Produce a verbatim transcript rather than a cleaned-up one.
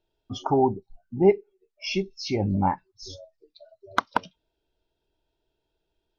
was called Lipschitzian mats.